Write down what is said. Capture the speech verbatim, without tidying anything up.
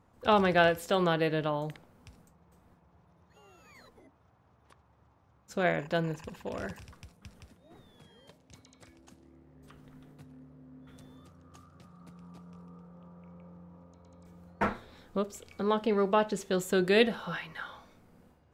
Oh my god, it's still not it at all. I swear, I've done this before. Whoops. Unlocking robot just feels so good. Oh, I know.